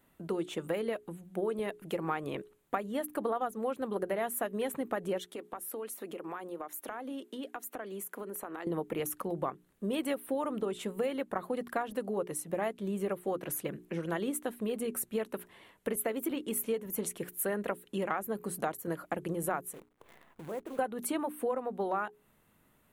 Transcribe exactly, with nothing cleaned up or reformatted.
Deutsche Welle в Бонне в Германии. Поездка была возможна благодаря совместной поддержке посольства Германии в Австралии и Австралийского национального пресс-клуба. Медиафорум Deutsche Welle проходит каждый год и собирает лидеров отрасли, журналистов, медиаэкспертов, представителей исследовательских центров и разных государственных организаций. В этом году тема форума была